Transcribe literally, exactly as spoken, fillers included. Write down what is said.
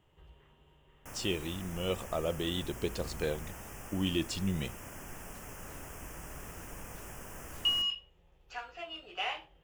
Thierry meurt à l'abbaye de Petersberg, où il est inhumé.